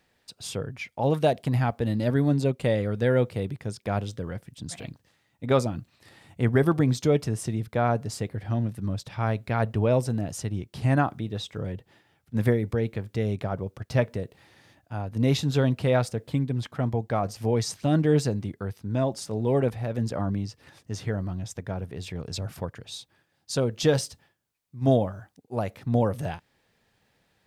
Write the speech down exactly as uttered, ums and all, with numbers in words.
surge. All of that can happen and everyone's okay, or they're okay because God is their refuge and strength. Right. It goes on. A river brings joy to the city of God, the sacred home of the Most High. God dwells in that city. It cannot be destroyed. From the very break of day, God will protect it. Uh, the nations are in chaos. Their kingdoms crumble. God's voice thunders and the earth melts. The Lord of heaven's armies is here among us. The God of Israel is our fortress. So just more, like more of that.